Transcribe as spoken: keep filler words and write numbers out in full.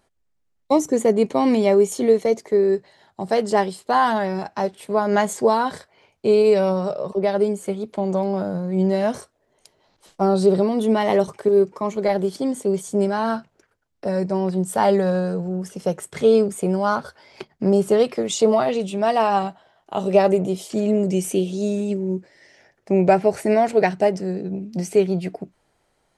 Je pense que ça dépend, mais il y a aussi le fait que, en fait, j'arrive pas euh, à, tu vois, m'asseoir et euh, regarder une série pendant euh, une heure. Enfin, j'ai vraiment du mal, alors que quand je regarde des films, c'est au cinéma, euh, dans une salle euh, où c'est fait exprès, où c'est noir. Mais c'est vrai que chez moi, j'ai du mal à, à regarder des films ou des séries. Ou... Donc, bah, forcément, je regarde pas de, de séries du coup.